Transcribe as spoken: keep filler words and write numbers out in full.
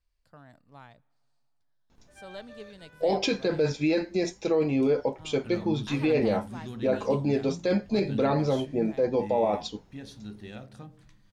Oczy te bezwiednie stroniły od przepychu zdziwienia, jak od niedostępnych bram zamkniętego pałacu.